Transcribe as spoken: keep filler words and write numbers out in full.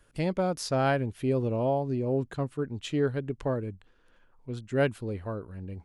Camp outside and feel that all the old comfort and cheer had departed was dreadfully heartrending.